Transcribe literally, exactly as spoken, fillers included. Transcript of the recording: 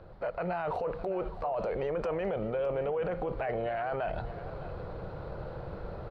แต่อนาคตกูต่อจากนี้มันจะไม่เหมือนเดิมเลยนะเว้ยถ้ากูแต่งงานอ่ะ